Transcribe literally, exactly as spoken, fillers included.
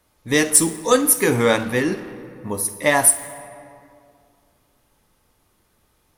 Wer zu uns gehören will, muss erst